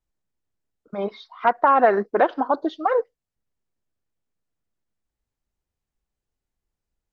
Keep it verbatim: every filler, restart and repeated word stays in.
ماشي، حتى على الفراخ ما احطش ملح؟